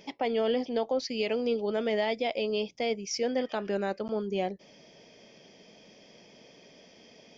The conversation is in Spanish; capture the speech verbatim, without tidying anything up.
españoles no consiguieron ninguna medalla en esta edición del Campeonato Mundial.